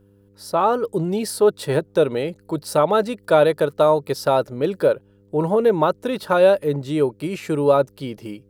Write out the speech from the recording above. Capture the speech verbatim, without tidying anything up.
साल उन्नीस सौ छिहत्तर में कुछ सामाजिक कार्यकर्ताओं के साथ मिलकर उन्होंने मातृछाया एनजीओ की शुरुआत की थी।